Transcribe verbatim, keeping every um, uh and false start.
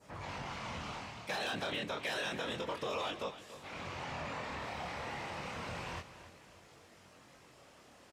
¡Qué adelantamiento, qué adelantamiento por todo lo alto!